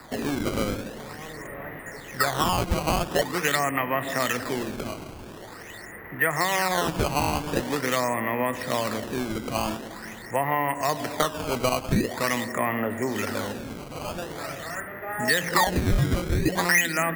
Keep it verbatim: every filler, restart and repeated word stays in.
जहाँ जहाँ से गुजरा नवासा रसूल का, जहाँ जहाँ से गुजरा नवासा रसूल का, वहाँ अब तक ज़ाती करम का नज़ूल है। जिसको